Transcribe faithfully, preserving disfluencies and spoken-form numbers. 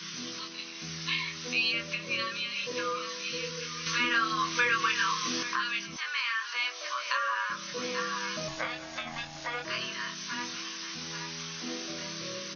Sí, es que sí da miedito. Pero, pero bueno, a ver si se me hace puta, puta.